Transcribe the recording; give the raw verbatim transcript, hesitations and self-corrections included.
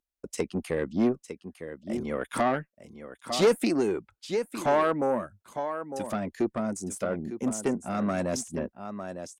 taking care of you, taking care of you and your car, and your car. Jiffy Lube, Jiffy Car More, Car More. To find coupons and start an instant online estimate. Online estimate.